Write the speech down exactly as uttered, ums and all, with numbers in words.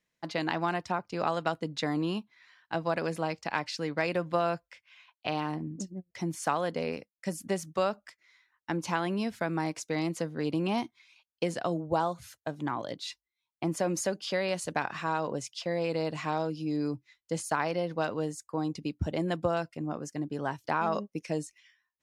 imagine. I want to talk to you all about the journey of what it was like to actually write a book and mm-hmm. consolidate. Because this book, I'm telling you from my experience of reading it, is a wealth of knowledge. And so I'm so curious about how it was curated, how you decided what was going to be put in the book and what was going to be left out, mm-hmm. because